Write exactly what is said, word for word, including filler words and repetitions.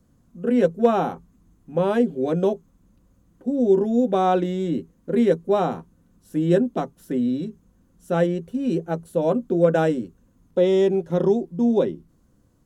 เรียกว่าไม้หัวนกผู้รู้บาลีเรียกว่าเสียนปักสีใส่ที่อักษรตัวใดเป็นครุด้วย